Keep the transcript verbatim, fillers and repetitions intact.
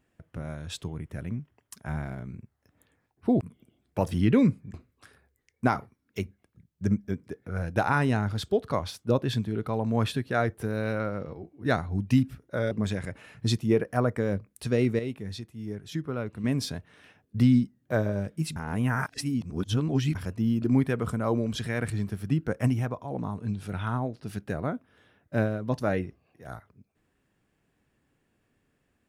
uh, storytelling. Um, Oeh, wat we hier doen. Nou, ik, de, de, de Aanjagers podcast, dat is natuurlijk al een mooi stukje uit, uh, ja, hoe diep, uh, maar zeggen. Er zitten hier elke twee weken zitten hier superleuke mensen die uh, iets aanjagers, die zo'n muziek, die de moeite hebben genomen om zich ergens in te verdiepen. En die hebben allemaal een verhaal te vertellen, uh, wat wij, ja...